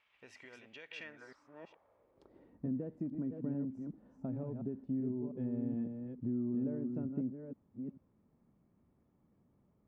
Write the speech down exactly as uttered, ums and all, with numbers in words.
S Q L injections. And that's it, my friends. I hope that you uh, do learn something.